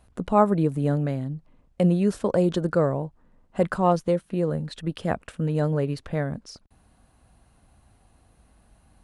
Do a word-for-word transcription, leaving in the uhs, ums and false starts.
The poverty of the young man, and the youthful age of the girl, had caused their feelings to be kept from the young lady's parents.